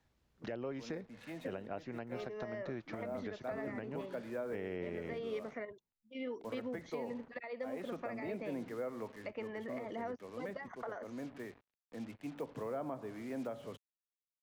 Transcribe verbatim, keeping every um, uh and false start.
Ya lo hice el año, hace un año exactamente, de hecho vimos ya hace un año. Eh, Con respecto a eso también tienen que ver lo que, lo que son los electrodomésticos actualmente en distintos programas de vivienda social.